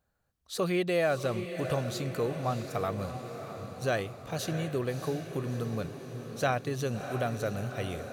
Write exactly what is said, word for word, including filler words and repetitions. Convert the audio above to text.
शहीद-ए-आजम उधम सिंहखौ मान खालामो, जाय फासिनि दौलेंखौ खुदुमदोंमोन जाहाथे जों उदां जानो हायो।